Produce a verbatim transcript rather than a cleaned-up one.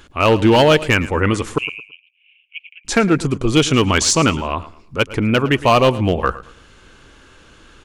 I'll do all I can for him as a friend. Tender to the position of my son-in-law, that can never be thought of more.